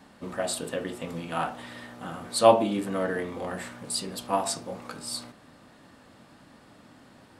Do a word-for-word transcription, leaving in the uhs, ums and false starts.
impressed with everything we got. Um, so I'll be even ordering more as soon as possible, because